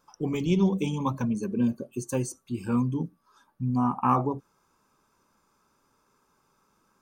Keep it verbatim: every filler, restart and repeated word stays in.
O menino em uma camisa branca está espirrando na água.